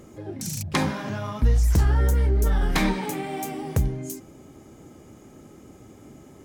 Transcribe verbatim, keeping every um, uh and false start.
Got all this time in my